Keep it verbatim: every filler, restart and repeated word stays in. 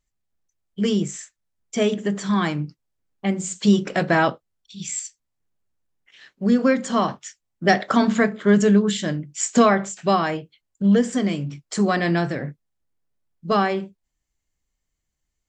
please take the time and speak about peace. We were taught that conflict resolution starts by listening to one another, by